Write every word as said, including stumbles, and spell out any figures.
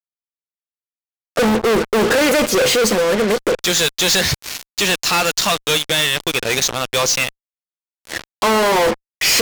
你你你可以再解释一下吗？我是没懂。就是就是就是他的唱歌，一般人会给他一个什么样的标签？哦，是